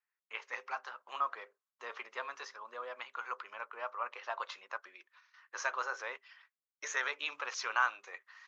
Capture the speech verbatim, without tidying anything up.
Este es el plato, uno que definitivamente si algún día voy a México es lo primero que voy a probar, que es la cochinita pibil. Esa cosa se ve, se ve impresionante.